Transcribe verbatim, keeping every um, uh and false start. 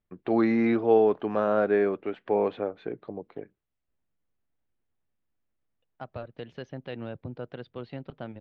tu hijo, o tu madre, o tu esposa, ¿sí? Como que, Aparte el sesenta y nueve punto tres por ciento también